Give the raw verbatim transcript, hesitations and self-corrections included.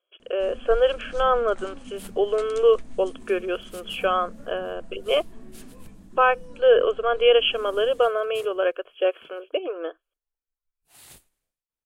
Ee, sanırım şunu anladım, siz olumlu olup görüyorsunuz şu an e, beni. Farklı, o zaman diğer aşamaları bana mail olarak atacaksınız değil mi?